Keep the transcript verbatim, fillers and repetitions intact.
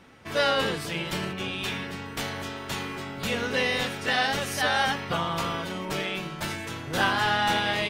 those in need. You lift us up on wings like